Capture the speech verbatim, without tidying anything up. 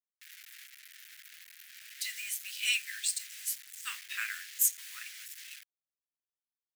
Do these behaviors, do these thought patterns align with me?